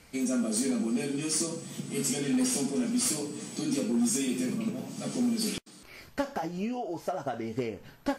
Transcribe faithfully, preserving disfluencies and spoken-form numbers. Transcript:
Nzambazi na bonheur nyoso etikali leçon pour la biso to diaboliser éternellement la communauté. Kaka yo osala ka berere.